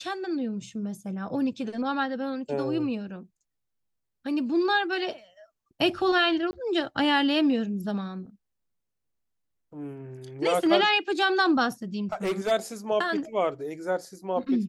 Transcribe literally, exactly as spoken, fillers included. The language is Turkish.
erkenden uyumuşum mesela on ikide. Normalde ben on ikide Hmm. uyumuyorum. Hani bunlar böyle ek olaylar olunca ayarlayamıyorum zamanı. Hmm. Ya Neyse neler kaç yapacağımdan bahsedeyim ha, sana. egzersiz Ben muhabbeti vardı. Egzersiz muhabbeti